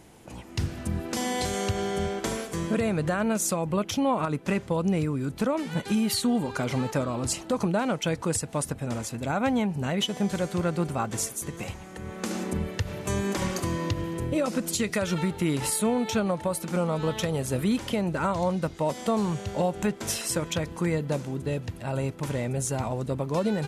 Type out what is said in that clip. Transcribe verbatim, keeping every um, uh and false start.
Vreme danas oblačno, ali pre podne i ujutro i suvo, kažu meteorolozi. Tokom dana očekuje se postepeno razvedravanje, najviša temperatura do dvadeset stepeni. I opet će, kažu, biti sunčano, postepeno oblačenje za vikend, a onda potom opet se očekuje da bude lepo vreme za ovo doba godine.